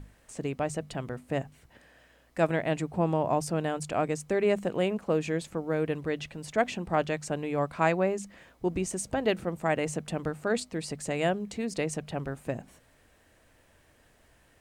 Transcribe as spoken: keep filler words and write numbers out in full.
city by September fifth. Governor Andrew Cuomo also announced August thirtieth that lane closures for road and bridge construction projects on New York highways will be suspended from Friday, September first through six a.m., Tuesday, September fifth.